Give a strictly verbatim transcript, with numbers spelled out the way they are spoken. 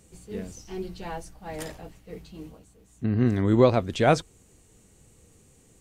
Yes. And a jazz choir of thirteen voices. Mm-hmm. And we will have the jazz